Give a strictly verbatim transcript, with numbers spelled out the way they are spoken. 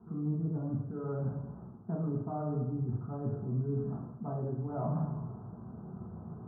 For music, I'm sure Heavenly Father and Jesus Christ were moved by it as well.